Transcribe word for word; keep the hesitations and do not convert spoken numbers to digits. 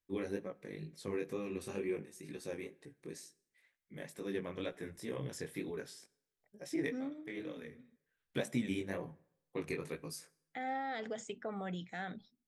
figuras de papel, sobre todo los aviones y los avientes, pues me ha estado llamando la atención hacer figuras así de papel o Mm. de plastilina o cualquier otra cosa. Ah, algo así como origami.